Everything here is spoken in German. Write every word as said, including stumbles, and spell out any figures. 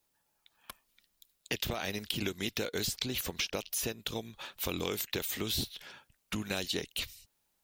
Etwa einen Kilometer östlich vom Stadtzentrum verläuft der Fluss Dunajec.